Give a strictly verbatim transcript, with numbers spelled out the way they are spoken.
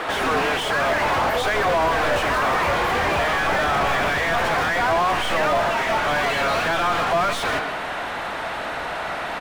For this uh, sing-along that she's done. And, uh, and I had tonight off, so I uh, got on the bus and